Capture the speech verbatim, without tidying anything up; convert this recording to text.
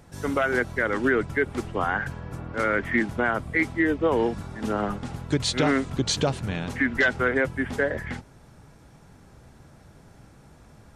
somebody that's got a real good supply. Uh, she's about eight years old. And, uh, good stuff. Mm-hmm. Good stuff, man. She's got a healthy stash.